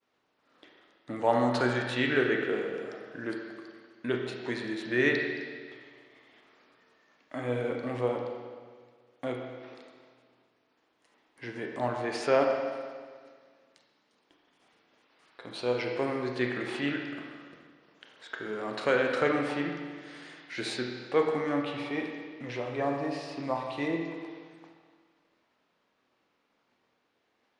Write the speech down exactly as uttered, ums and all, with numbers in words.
Donc vraiment très utile avec le, le, le petit prise U S B. Euh, on va... Hop, je vais enlever ça. Comme ça, je ne vais pas m'embêter avec le fil. Parce qu'un très, très long fil, je ne sais pas combien qu'il fait, mais je vais regarder si c'est marqué.